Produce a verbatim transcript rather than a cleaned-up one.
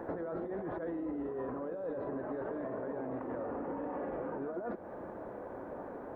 Se va haciendo y ya hay eh, novedades de las investigaciones que se habían iniciado. El balance